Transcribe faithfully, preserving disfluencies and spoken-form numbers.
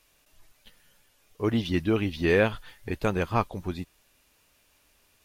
Olivier Derivière est un des rares compositeurs